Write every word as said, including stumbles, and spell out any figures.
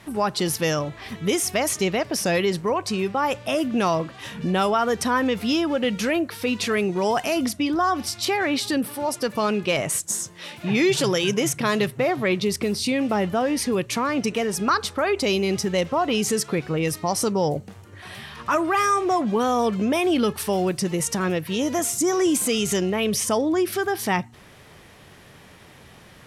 Watchersville. This festive episode is brought to you by Eggnog. No other time of year would a drink featuring raw eggs be loved, cherished and forced upon guests. Usually this kind of beverage is consumed by those who are trying to get as much protein into their bodies as quickly as possible. Around the world, many look forward to this time of year, the silly season, named solely for the fact